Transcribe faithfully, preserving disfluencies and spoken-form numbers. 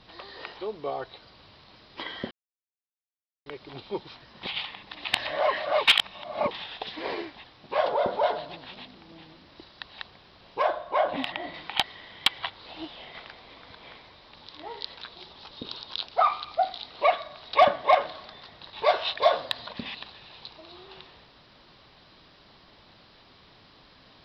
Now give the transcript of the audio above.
Don't bark. Make a move.